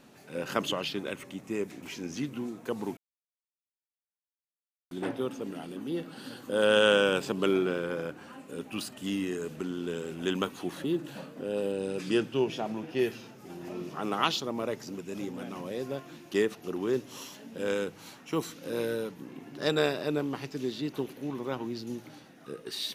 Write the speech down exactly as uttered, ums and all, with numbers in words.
خمسة وعشرين ألف كتاب باش نزيدوا نكبروا ثم العالمية آه ثم توسكي للمكفوفين آه بيانتو باش نعملوا كيف عندنا عشرة مراكز مدنية من النوع هذا كيف قروان آه شوف آه انا انا ما حيت اللي جيت نقول راهو يلزم